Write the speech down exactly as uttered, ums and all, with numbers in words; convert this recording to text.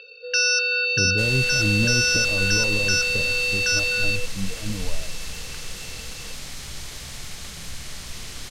The date and nature of Rollo's death is not mentioned anywhere.